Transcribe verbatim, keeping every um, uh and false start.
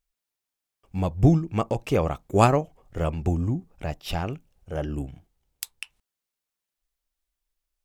Mabul ma okiewo rakwaro, rambulu, rachal, ralum.